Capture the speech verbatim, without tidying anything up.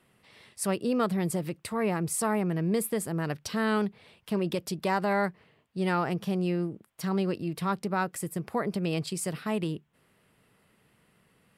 So I emailed her and said, Victoria, I'm sorry, I'm going to miss this. I'm out of town. Can we get together? You know, and can you tell me what you talked about? Because it's important to me. And she said, Heidi,